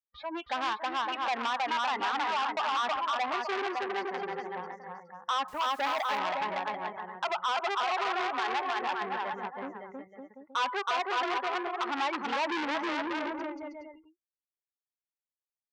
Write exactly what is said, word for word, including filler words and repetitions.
ने कहा कहा कि परमात्मा का नाम आपको आठ पहर सुनना आठों पहर आया। अब आठों पहर माना माना आठों पहर हमारी जीवा भी नहीं